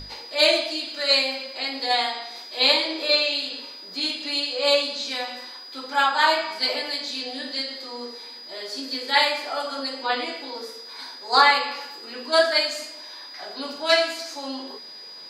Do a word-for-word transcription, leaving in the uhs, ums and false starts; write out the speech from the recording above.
A T P and uh, N A D P H to provide the energy needed to uh, synthesize organic molecules like glucose, glucose from